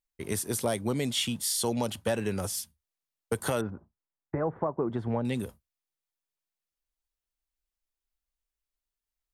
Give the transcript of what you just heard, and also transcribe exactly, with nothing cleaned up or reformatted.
It's it's like women cheat so much better than us because they'll fuck with just one nigga.